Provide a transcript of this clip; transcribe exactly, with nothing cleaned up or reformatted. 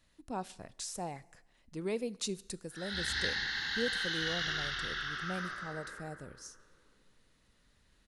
Perfect, sack. The Raven Chief took a slender stick, beautifully ornamented with many colored feathers.